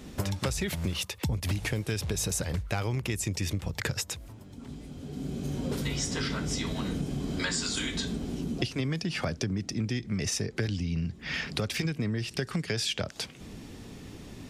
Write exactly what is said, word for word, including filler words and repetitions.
Was hilft nicht und wie könnte es besser sein? Darum geht es in diesem Podcast. Nächste Station, Messe Süd. Ich nehme dich heute mit in die Messe Berlin. Dort findet nämlich der Kongress statt.